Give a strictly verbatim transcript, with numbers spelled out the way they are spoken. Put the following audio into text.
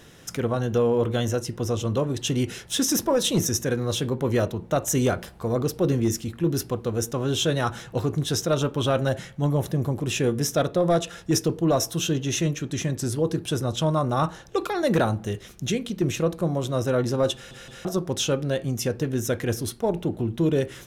skierowany do organizacji pozarządowych, czyli wszyscy społecznicy z terenu naszego powiatu, tacy jak koła gospodyń wiejskich, kluby sportowe, stowarzyszenia, ochotnicze straże pożarne mogą w tym konkursie wystartować. Jest to pula sto sześćdziesiąt tysięcy złotych przeznaczona na lokalne granty. Dzięki tym środkom można zrealizować bardzo potrzebne inicjatywy z zakresu sportu, kultury,